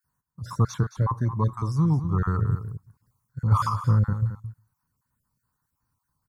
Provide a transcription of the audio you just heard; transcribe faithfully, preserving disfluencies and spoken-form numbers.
אחרי שהכרתי את בת הזוג, איך